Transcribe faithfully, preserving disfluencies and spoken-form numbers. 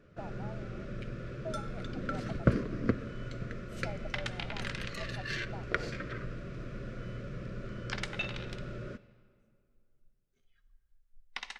ก่อนหน้านี้ก็ยังเห็นทำตัวปกติใจจะไปแนะนำให้เขาคิดแบบนั้น